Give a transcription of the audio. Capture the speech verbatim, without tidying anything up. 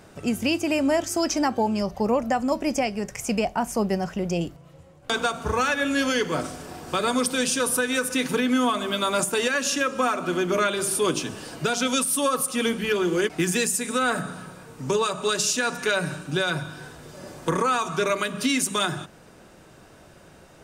И зрителей мэр Сочи напомнил, курорт давно притягивает к себе особенных людей. Это правильный выбор, потому что еще с советских времен именно настоящие барды выбирались в Сочи. Даже Высоцкий любил его. И здесь всегда была площадка для правды, романтизма.